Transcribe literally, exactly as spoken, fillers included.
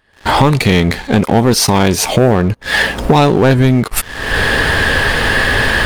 honking an oversized horn while waving